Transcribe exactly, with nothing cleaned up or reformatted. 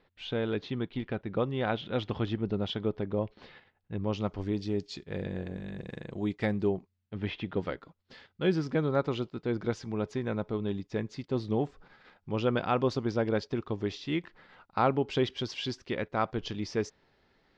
przelecimy kilka tygodni, aż, aż dochodzimy do naszego tego, można powiedzieć, weekendu wyścigowego. No i ze względu na to, że to, to jest gra symulacyjna na pełnej licencji, to znów możemy albo sobie zagrać tylko wyścig, albo przejść przez wszystkie etapy, czyli sesje